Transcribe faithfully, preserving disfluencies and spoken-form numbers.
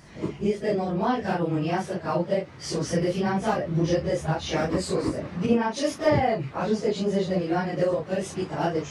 Este normal ca România să caute surse de finanțare, buget de stat și alte surse. Din aceste ajuste cincizeci de milioane de euro per spital, deci